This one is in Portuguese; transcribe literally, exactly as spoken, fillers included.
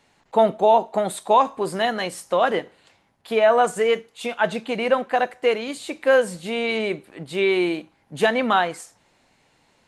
com, cor, com os corpos, né, na história, que elas eh, tinham, adquiriram características de, de, de animais.